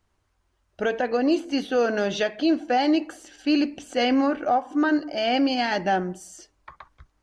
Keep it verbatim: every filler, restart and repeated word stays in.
Protagonisti sono Joaquin Phoenix, Philip Seymour Hoffman e Amy Adams.